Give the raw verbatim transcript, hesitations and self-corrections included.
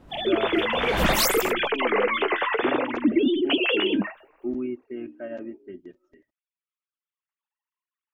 Uwiteka yabitegetse.